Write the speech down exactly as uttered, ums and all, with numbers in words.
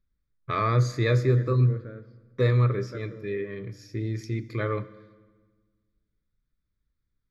Ah, sí, ha sido todo esas un cosas. tema Exacto. reciente. Sí, sí, claro.